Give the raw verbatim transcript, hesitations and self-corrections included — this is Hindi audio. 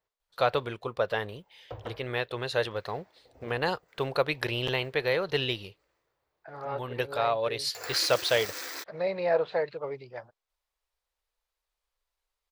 का तो बिल्कुल पता नहीं, लेकिन मैं तुम्हें सच बताऊं, मैं ना, तुम कभी ग्रीन लाइन पे गए हो दिल्ली की? हाँ, ग्रीन मुंडका लाइन और पे। इस इस सब साइड? नहीं नहीं यार, उस साइड तो कभी नहीं गया मैं।